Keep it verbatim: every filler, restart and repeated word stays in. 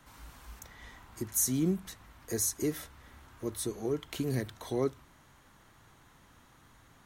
It seemed as if what the old king had called